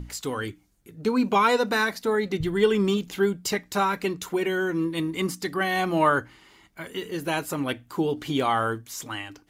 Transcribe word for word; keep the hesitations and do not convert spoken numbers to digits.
Backstory. Do we buy the backstory? Did you really meet through TikTok and Twitter and, and Instagram, or is that some like cool P R slant?